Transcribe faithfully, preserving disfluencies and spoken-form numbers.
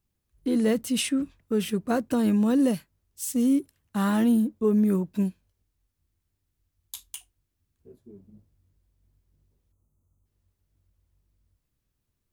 Ilẹ̀ ti ṣú, òṣùpá tan ìmọ́lẹ̀ sí ààrin omi òkun.